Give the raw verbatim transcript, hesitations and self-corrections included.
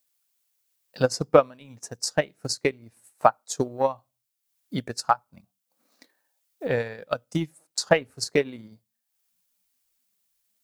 Eller så bør man egentlig tage tre forskellige faktorer i betragtning. Øh, og de tre forskellige